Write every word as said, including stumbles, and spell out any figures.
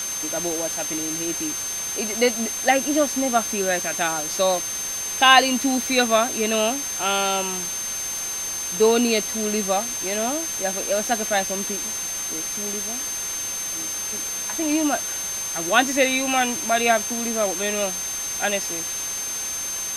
about what's happening in Haiti. It, it, like, it just never feel right at all. So, call in two favor, you know. Um, donate two liver, you know. You have to, you have to sacrifice some things. Two liver. I think human. I want to say the human body have two liver, but you know, honestly.